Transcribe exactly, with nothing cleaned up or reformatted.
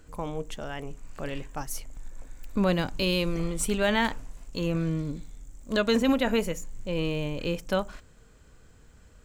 como mucho, Dani, por el espacio. Bueno, eh, Silvana, eh, lo pensé muchas veces, eh, esto.